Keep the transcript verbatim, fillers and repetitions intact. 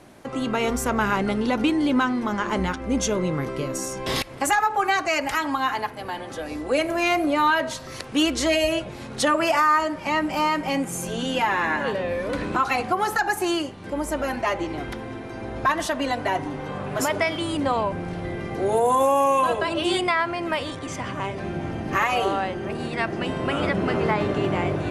Matibay ang samahan ng labinlimang mga anak ni Joey Marquez. Kasama po natin ang mga anak ni Manong Joey. Winwin, Yodge, B J, Joey Ann, M M, and Sia. Hello. Okay, kumusta ba si... Kumusta ba ang daddy niyo? Paano siya bilang daddy? Mas... Matalino. Oh! Hindi namin maiisahan. Ay! Mahirap, mahirap mag-lie kay daddy.